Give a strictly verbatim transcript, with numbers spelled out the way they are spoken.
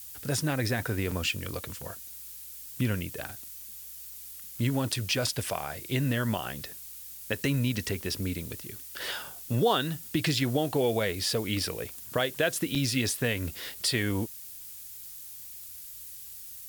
But that's not exactly the emotion you're looking for. You don't need that. You want to justify in their mind that they need to take this meeting with you. One, because you won't go away so easily, right? That's the easiest thing to